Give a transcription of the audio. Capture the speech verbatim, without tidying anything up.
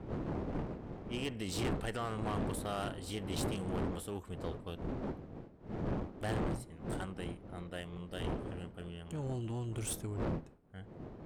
егерде жер пайдаланылмаған болса, жерде ештеңе болатын болса, өкімет алып қояды. Бәрібір сен қандай андай мұндай фамилияң. Оны дұрыс деп ойлайды.